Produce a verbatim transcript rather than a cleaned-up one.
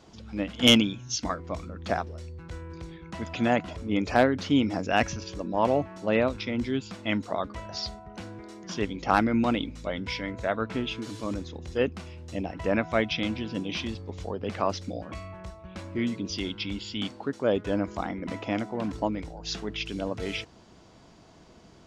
on any smartphone or tablet. With Connect, the entire team has access to the model, layout changes, and progress, saving time and money by ensuring fabrication components will fit and identify changes and issues before they cost more. Here you can see a G C quickly identifying the mechanical and plumbing or switched in elevation.